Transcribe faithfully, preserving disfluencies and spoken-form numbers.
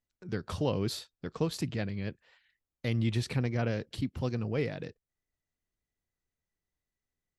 they're close. They're close to getting it. And you just kind of got to keep plugging away at it.